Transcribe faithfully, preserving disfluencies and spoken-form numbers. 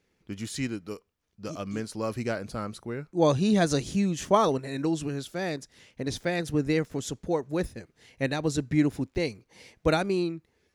Did you see the the, the he, immense love he got in Times Square? Well, he has a huge following, and those were his fans, and his fans were there for support with him, and that was a beautiful thing. But I mean,